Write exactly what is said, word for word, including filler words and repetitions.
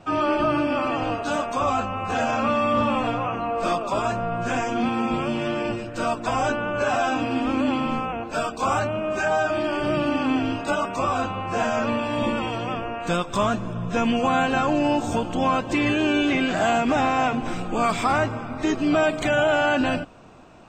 تقدم تقدم تقدم تقدم تقدم تقدم ولو خطوة للأمام وحدد مكانك.